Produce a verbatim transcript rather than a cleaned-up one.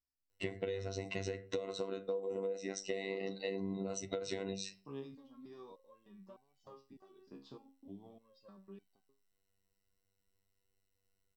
¿Qué empresas, en qué sector, sobre todo? Bueno, me decías que en, en las inversiones. Proyectos han ido orientados a hospitales. De hecho, hubo un proyecto